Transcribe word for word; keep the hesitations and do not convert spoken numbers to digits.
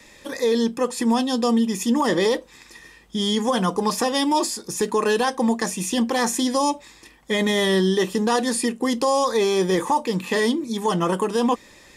el próximo año dos mil diecinueve. Y bueno, como sabemos, se correrá como casi siempre ha sido en el legendario circuito eh, de Hockenheim. Y bueno, recordemos